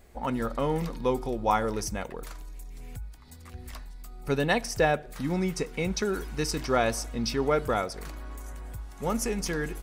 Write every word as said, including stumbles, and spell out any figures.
on your own local wireless network. For the next step, you will need to enter this address into your web browser. Once entered,